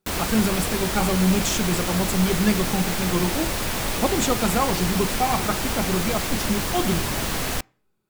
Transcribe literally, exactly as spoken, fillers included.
a ten zamiast tego kazał mu myć szyby za pomocą jednego konkretnego ruchu. Potem się okazało, że długotrwała praktyka wyrobiła w uczniu odruch,